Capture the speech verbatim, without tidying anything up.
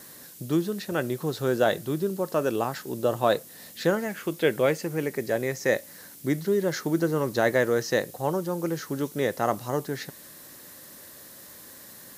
দুইজন সেনা নিখোঁজ হয়ে যায়। দুই দিন পর তাদের লাশ উদ্ধার হয়। সেনার এক সূত্রে ডয়েচে ভেলেকে জানিয়েছে, বিদ্রোহীরা সুবিধাজনক জায়গায় রয়েছে। ঘন জঙ্গলের সুযোগ নিয়ে তারা ভারতীয়